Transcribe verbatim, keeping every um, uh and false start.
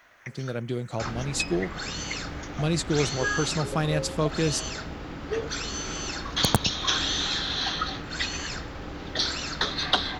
Something that I'm doing called Money School. Money School is more personal finance focused.